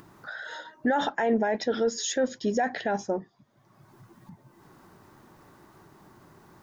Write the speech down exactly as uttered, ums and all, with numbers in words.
Noch ein weiteres Schiff dieser Klasse.